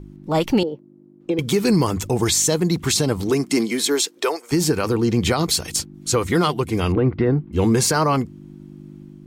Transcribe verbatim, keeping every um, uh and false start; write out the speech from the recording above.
like me. In a given month, over seventy percent of LinkedIn users don't visit other leading job sites. So if you're not looking on LinkedIn, you'll miss out on